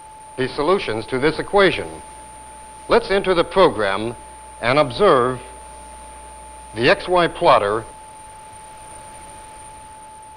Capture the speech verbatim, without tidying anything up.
the solutions to this equation. Let's enter the program and observe the X Y plotter